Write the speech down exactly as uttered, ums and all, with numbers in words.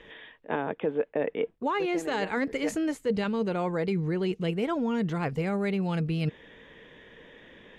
Because uh, why is that? Aren't the, isn't this the demo that already really like they don't want to drive? They already want to be in.